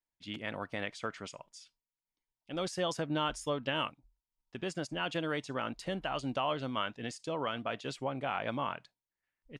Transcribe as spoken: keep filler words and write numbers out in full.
and organic search results. And those sales have not slowed down. The business now generates around ten thousand dollars a month and is still run by just one guy, Ahmad. It's